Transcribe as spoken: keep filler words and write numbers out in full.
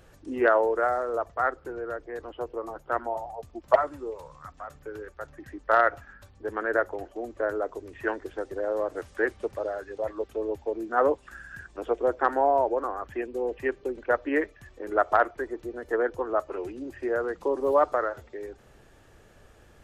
y ahora la parte de la que nosotros nos estamos ocupando, aparte de participar de manera conjunta en la comisión que se ha creado al respecto para llevarlo todo coordinado, nosotros estamos, bueno, haciendo cierto hincapié en la parte que tiene que ver con la provincia de Córdoba para que